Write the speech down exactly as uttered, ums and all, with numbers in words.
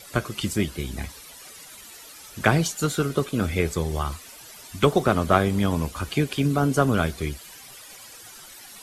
く気づいていない。外出する時の平蔵は、どこかの大名の下級金番侍とい